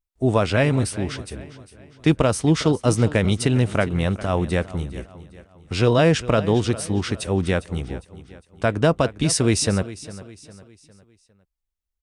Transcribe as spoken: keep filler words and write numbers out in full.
Уважаемый слушатель, ты прослушал ознакомительный фрагмент аудиокниги. Желаешь продолжить слушать аудиокнигу? Тогда подписывайся на